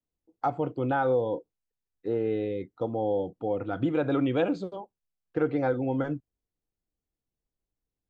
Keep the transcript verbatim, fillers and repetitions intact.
afortunado eh, como por las vibras del universo, creo que en algún momento